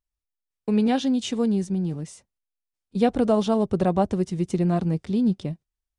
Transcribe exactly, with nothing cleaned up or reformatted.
У меня же ничего не изменилось. Я продолжала подрабатывать в ветеринарной клинике,